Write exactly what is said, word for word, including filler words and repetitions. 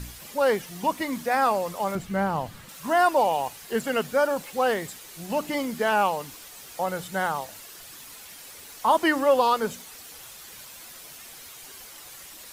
place looking down on us now. Grandma is in a better place looking down on us now. I'll be real honest